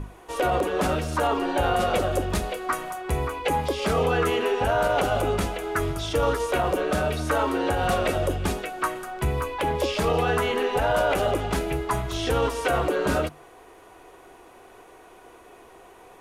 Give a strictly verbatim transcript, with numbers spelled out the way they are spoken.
Some love, some love. Show a little love. Show some love, some love. Show a little love. Show some love.